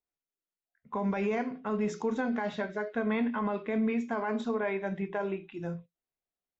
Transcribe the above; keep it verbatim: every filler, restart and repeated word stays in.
Com veiem, el discurs encaixa exactament amb el que hem vist abans sobre identitat líquida.